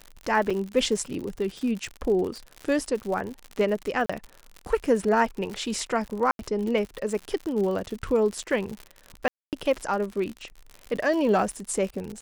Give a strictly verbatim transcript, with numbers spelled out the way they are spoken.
dabbing viciously with her huge paws, first at one, then at the other. Quick as lightning, she struck right and left as a kitten will at a twirled string, but he kept out of reach. It only lasted seconds.